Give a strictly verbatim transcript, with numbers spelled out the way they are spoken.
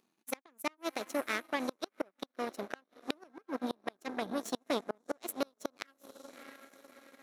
Giá vàng giao ngay tại châu Á qua niêm yết của Kiko chấm com đứng ở mức một nghìn bảy trăm bảy mươi chín phẩy bốn đô la trên ounce.